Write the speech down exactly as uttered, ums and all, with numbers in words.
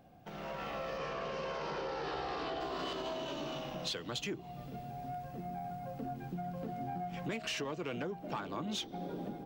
So must you. Make sure there are no pylons